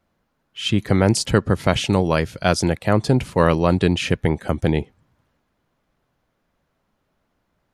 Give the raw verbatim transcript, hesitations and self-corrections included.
She commenced her professional life as an accountant for a London shipping company.